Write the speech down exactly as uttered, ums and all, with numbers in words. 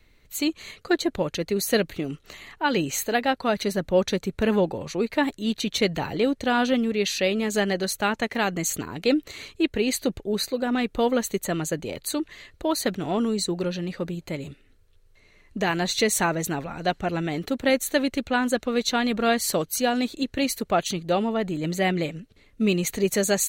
koji će početi u srpnju, ali istraga koja će započeti prvog ožujka ići će dalje u traženju rješenja za nedostatak radne snage i pristup uslugama i povlasticama za djecu, posebno onu iz ugroženih obitelji. Danas će savezna vlada parlamentu predstaviti plan za povećanje broja socijalnih i pristupačnih domova diljem zemlje. Ministrica za